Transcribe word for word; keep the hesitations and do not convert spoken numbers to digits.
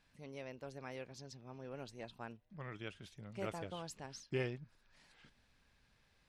Y Eventos de Mallorca Sensefa. Muy buenos días, Juan. Buenos días, Cristina. ¿Qué Gracias. tal? ¿Cómo estás? Bien.